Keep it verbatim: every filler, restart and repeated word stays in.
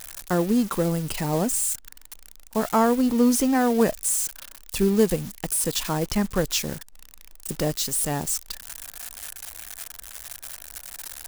Are we growing callous? Or are we losing our wits through living at such high temperature? The Duchess asked.